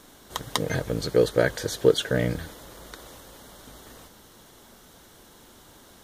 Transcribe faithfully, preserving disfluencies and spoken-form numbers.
What happens? It goes back to split screen.